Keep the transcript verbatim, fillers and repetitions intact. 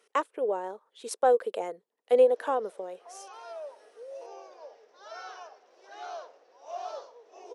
After a while, she spoke again, and in a calmer voice.